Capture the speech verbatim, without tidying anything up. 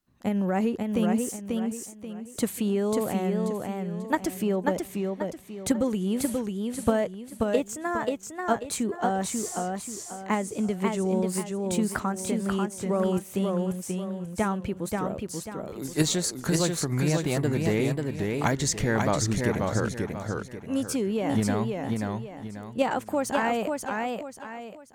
and right and things, right things, right things to feel, to feel and, and not to feel, but not to feel, but to believe, to believe. But but it's not it's not up to us, to us as individuals, as individuals to constantly, constantly throw things, things down people's down throats. people's throats. It's just because like for me, at the end of the day, I just care about who's getting hurt. Who's getting hurt. Me too. Yeah. You know. You know. You know. Yeah. Of course. I. Of course. I.